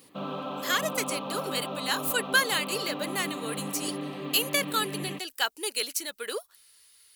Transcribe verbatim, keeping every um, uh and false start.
భారత జట్టు మెరుపులా ఫుట్బాల్ ఆడి లెబనాన్ను ఓడించి, ఇంటర్ కాంటినెంటల్ కప్ను గెలిచినప్పుడు